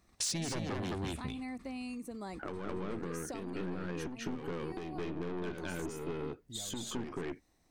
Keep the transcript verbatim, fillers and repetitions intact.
seed of the finer things and like. However, so in Chuchuco, they, they know it as the sucre grape.